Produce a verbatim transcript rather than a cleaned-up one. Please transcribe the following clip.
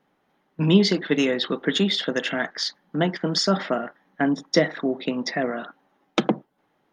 Music videos were produced for the tracks "Make Them Suffer" and "Death Walking Terror".